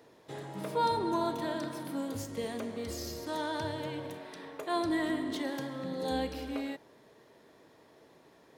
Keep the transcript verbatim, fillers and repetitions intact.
For mortals will stand beside an angel like you.